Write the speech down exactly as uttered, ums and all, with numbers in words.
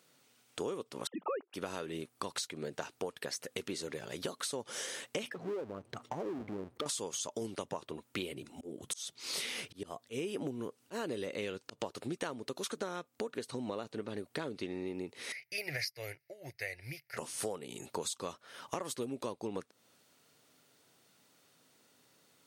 Toivottavasti kaikki vähän yli kaksikymmentä podcast-episodia jaksoa. Ehkä huomaa, että audion tasossa on tapahtunut pieni muutos. Ja ei, mun äänelle ei ole tapahtunut mitään, mutta koska tämä podcast-homma on lähtenyt vähän niin kuin käyntiin, niin, niin investoin uuteen mikrofoniin, koska arvostelujen mukaan kulmat